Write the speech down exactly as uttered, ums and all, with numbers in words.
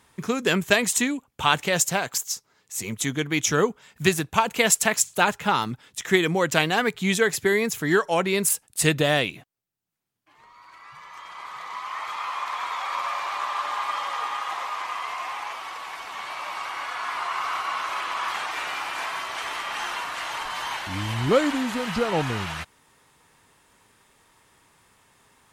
Include them thanks to Podcast Texts. Seem too good to be true? Visit podcast texts dot com to create a more dynamic user experience for your audience today. Ladies and gentlemen,